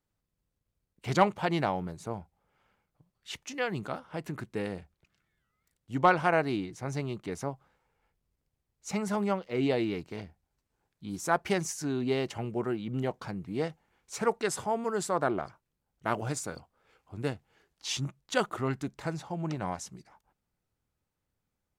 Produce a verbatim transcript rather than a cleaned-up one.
개정판이 나오면서 십 주년인가? 하여튼 그때 유발 하라리 선생님께서 생성형 에이아이에게 이 사피엔스의 정보를 입력한 뒤에 새롭게 서문을 써달라라고 했어요. 그런데 진짜 그럴듯한 서문이 나왔습니다.